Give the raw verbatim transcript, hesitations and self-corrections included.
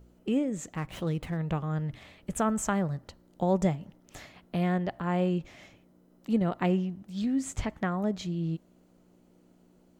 is actually turned on, it's on silent all day. And I, you know, I use technology